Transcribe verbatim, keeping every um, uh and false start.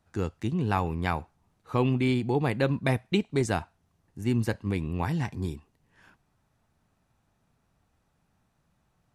cửa kính làu nhàu. Không đi bố mày đâm bẹp đít bây giờ. Jim giật mình ngoái lại nhìn.